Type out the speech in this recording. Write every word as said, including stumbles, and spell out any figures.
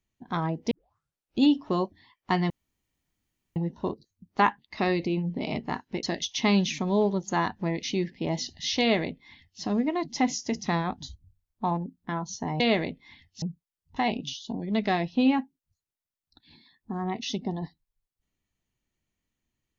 I D equal, and then we put that code in there, that bit. So it's changed from all of that where it's U P S sharing. So we're going to test it out on our save sharing page. So we're going to go here, and I'm actually going to